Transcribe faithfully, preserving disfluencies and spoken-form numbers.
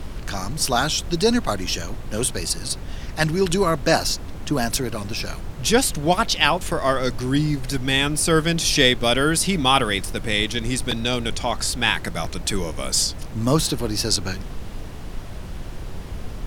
com slash The Dinner Party Show, no spaces, and we'll do our best to answer it on the show. Just watch out for our aggrieved manservant, Shea Butters. He moderates the page, and he's been known to talk smack about the two of us. Most of what he says about